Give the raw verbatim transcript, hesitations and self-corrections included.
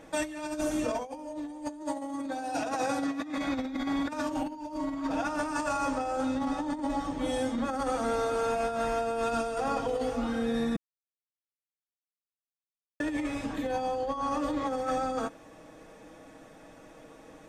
يزعمون أنهم آمنوا بما أنزل إليك وما